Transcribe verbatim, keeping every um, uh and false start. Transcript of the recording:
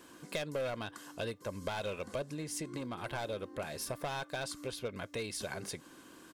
क्यानबरामा अधिकतम बाह्र र बदली, सिडनीमा अठार र प्राय सफा आकाश, ब्रिस्बेनमा तेइस र आंशिक